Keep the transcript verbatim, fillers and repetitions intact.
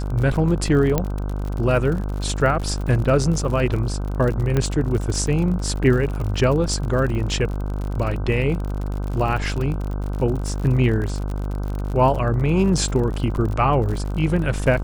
metal material, leather, straps, and dozens of items are administered with the same spirit of jealous guardianship by Day, Lashley, Oates, and Mears, while our main storekeeper Bowers even affects